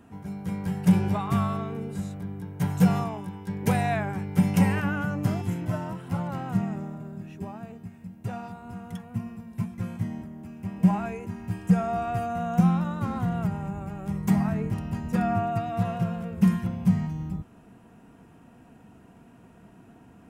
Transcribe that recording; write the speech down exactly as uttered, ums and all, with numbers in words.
Bombs don't wear camouflage. White dove, white dove, white dove.